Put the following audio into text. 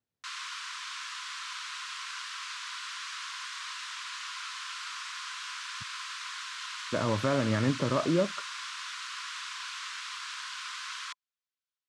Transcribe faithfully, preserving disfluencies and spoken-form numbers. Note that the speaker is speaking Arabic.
لا هو فعلا يعني انت رأيك.